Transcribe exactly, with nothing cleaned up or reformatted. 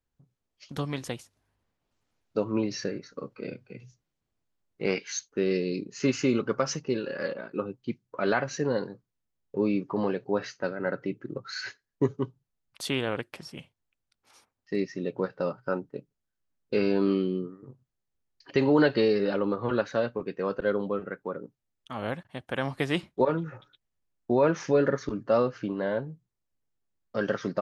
dos mil seis. dos mil seis, ok, ok. Este, sí, sí, lo que pasa es que la- los equipos, al Arsenal, uy, cómo le cuesta ganar títulos. Sí, la verdad es que sí. Sí, sí, le cuesta bastante. Em, Tengo una que a lo mejor la sabes porque te va a traer un buen recuerdo. A ver, esperemos que sí. ¿Cuál, cuál fue el resultado final, o el resultado